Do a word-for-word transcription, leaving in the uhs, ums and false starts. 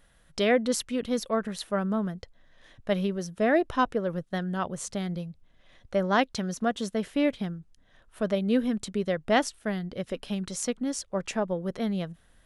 dared dispute his orders for a moment, but he was very popular with them notwithstanding. They liked him as much as they feared him, for they knew him to be their best friend if it came to sickness or trouble with any of them.